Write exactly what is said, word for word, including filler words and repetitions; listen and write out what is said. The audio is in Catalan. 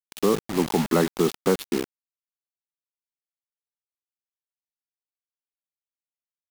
d'un complex d'espècies.